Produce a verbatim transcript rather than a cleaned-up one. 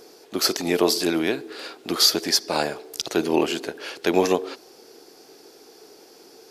Duch Svätý nerozdeľuje, Duch Svätý spája. A to je dôležité. Tak možno